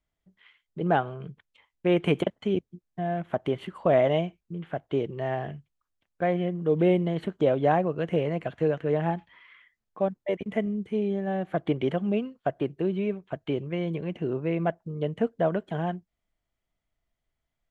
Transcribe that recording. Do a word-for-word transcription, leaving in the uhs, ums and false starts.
Bên mảng về thể chất thì à, phát triển sức khỏe này, mình phát triển à, cái độ bền này, sức dẻo dai của cơ thể này, các thứ các thứ chẳng hạn. Còn về tinh thần thì là phát triển trí thông minh, phát triển tư duy, phát triển về những cái thứ về mặt nhận thức đạo đức chẳng hạn.